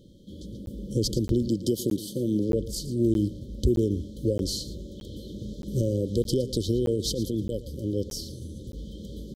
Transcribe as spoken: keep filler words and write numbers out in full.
was completely different from what we put in once. Uh, but the actors hear something back, and that